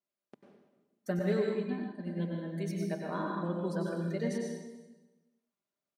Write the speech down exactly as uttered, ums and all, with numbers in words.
També opina que l'independentisme català vol posar fronteres